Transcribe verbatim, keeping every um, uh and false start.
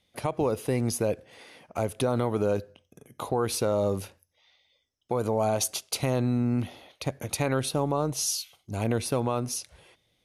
A couple of things that I've done over the course of, boy, the last ten, ten or so months, nine or so months.